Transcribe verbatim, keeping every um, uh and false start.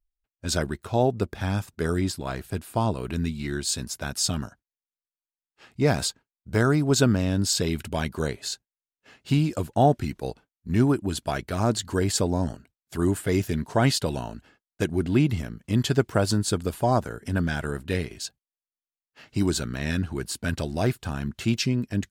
as I recalled the path Barry's life had followed in the years since that summer. Yes, Barry was a man saved by grace. He, of all people, knew it was by God's grace alone, through faith in Christ alone, that would lead him into the presence of the Father in a matter of days. He was a man who had spent a lifetime teaching and